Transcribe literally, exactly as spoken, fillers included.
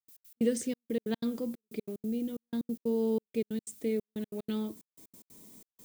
pido siempre blanco porque un vino blanco que no esté bueno, bueno,